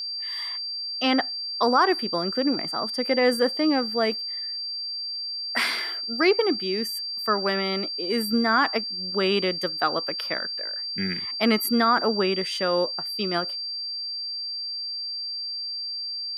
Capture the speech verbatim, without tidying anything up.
And a lot of people, including myself, took it as a thing of like, rape and abuse for women is not a way to develop a character. Mm. And it's not a way to show a female character.